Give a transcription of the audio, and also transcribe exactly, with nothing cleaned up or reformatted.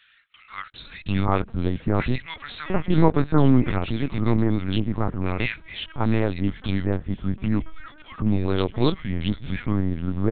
Um arco leite é uma operação muito rápida que durou menos de vinte e quatro horas. A neve disponível é substituiu como o aeroporto e as instituições de